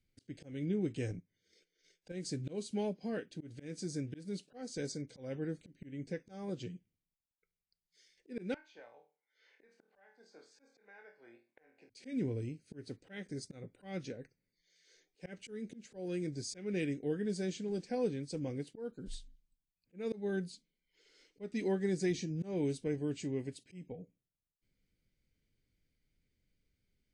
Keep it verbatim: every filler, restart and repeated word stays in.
is becoming new again, thanks in no small part to advances in business process and collaborative computing technology. In a nutshell, it's the practice of systematically and continually, for it's a practice, not a project, capturing, controlling, and disseminating organizational intelligence among its workers. In other words, what the organization knows by virtue of its people.